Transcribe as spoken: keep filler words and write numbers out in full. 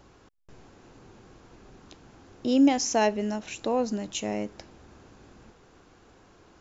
имя савинов что означает